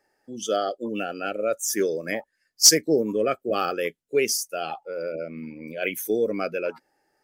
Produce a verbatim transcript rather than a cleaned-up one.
usa una narrazione secondo la quale questa ehm, riforma della